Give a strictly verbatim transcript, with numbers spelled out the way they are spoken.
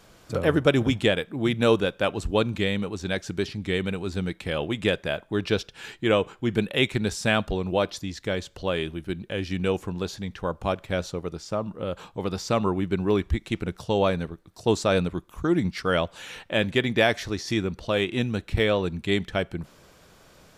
So, everybody, we get it. We know that that was one game. It was an exhibition game, and it was in McHale. We get that. We're just, you know, we've been aching to sample and watch these guys play. We've been, as you know, from listening to our podcasts over the summer. Uh, over the summer, we've been really p- keeping a close eye on the close eye on the recruiting trail, and getting to actually see them play in McHale in game type and